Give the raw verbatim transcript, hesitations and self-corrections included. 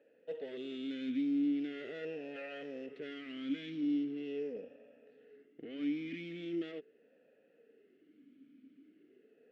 الذين أنعمت عليهم غير المغضوب